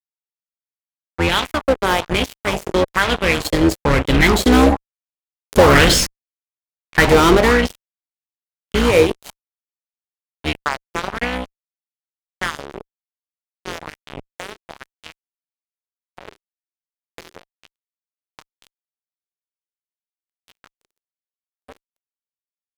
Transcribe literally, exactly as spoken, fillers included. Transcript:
We also provide niche traceable calibrations for dimensional, force, hydrometers, pH,